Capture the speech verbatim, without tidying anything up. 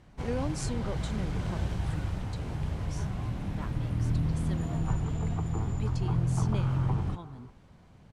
Iran soon got to know the problem of frequent interviews. That mixed with a similar public, pity and sneer were common.